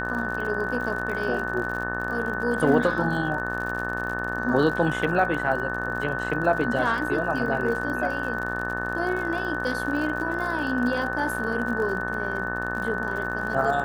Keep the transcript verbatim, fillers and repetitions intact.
वहाँ के लोगों के कपड़े और वो तो जो वो तो तुम हाँ वो तो तुम शिमला भी जा सकते शिमला भी जा जा सकती हो ना, सकती हो, मनाली वो तो शिमला। सही है, पर नहीं, कश्मीर को ना इंडिया का स्वर्ग बोलते हैं, जो भारत का मतलब हाँ